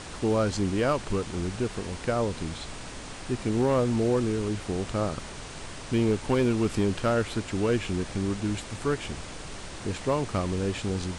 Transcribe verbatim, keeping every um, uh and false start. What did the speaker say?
equalizing the output in the different localities, it can run more nearly full time. Being acquainted with the entire situation, it can reduce the friction. A strong combination has